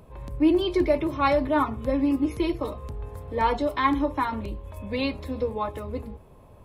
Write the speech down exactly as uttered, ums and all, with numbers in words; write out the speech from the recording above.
We need to get to higher ground where we'll be safer. Lajo and her family wade through the water with